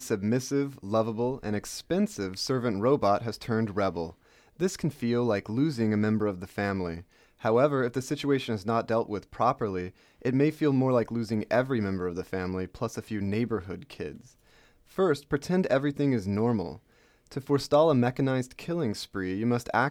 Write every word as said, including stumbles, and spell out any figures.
submissive, lovable, and expensive servant robot has turned rebel. This can feel like losing a member of the family. However, if the situation is not dealt with properly, it may feel more like losing every member of the family, plus a few neighborhood kids. First, pretend everything is normal. To forestall a mechanized killing spree, you must act